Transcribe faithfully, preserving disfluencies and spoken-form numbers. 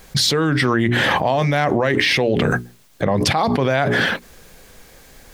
surgery on that right shoulder. And on top of that,